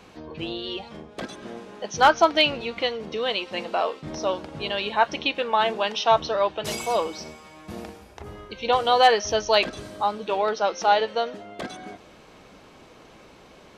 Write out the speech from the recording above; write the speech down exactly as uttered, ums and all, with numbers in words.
the... It's not something you can do anything about, so, you know, you have to keep in mind when shops are open and closed. If you don't know that, it says, like, on the doors outside of them.